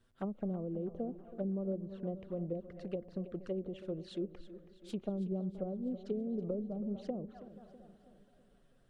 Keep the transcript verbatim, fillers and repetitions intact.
Half an hour later, when Mother de Smet went back to get some potatoes for the soup, she found Jan proudly steering the boat by himself.